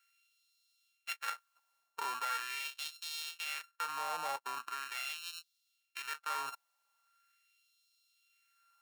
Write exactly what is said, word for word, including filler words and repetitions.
semana ou três anos e depois